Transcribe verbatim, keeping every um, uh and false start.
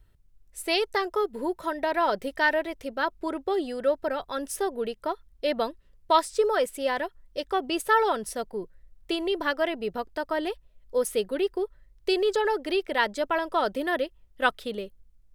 ସେ ତାଙ୍କ ଭୂଖଣ୍ଡର ଅଧିକାରରେ ଥିବା ପୂର୍ବ ୟୁରୋପର ଅଂଶଗୁଡ଼ିକ ଏବଂ ପଶ୍ଚିମ ଏସିଆର ଏକ ବିଶାଳ ଅଂଶକୁ ତିନି ଭାଗରେ ବିଭକ୍ତ କଲେ ଓ ସେଗୁଡ଼ିକୁ ତିନିଜଣ ଗ୍ରୀକ୍ ରାଜ୍ୟପାଳଙ୍କ ଅଧୀନରେ ରଖିଲେ ।